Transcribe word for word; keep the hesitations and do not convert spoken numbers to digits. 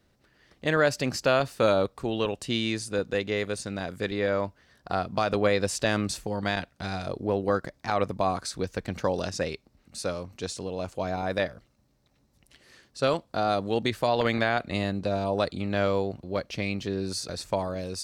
Interesting stuff, uh, cool little tease that they gave us in that video. Uh, by the way, the stems format uh, will work out of the box with the Control S eight. So just a little F Y I there. So uh, we'll be following that, and uh, I'll let you know what changes as far as